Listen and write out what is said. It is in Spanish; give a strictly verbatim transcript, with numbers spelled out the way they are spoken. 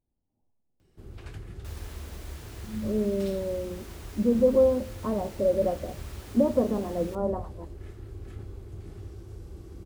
Eh, yo llego a las tres de la tarde. No, perdón, a las nueve de la mañana.